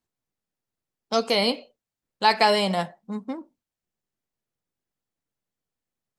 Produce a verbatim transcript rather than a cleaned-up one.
Ok, la cadena. Ujú.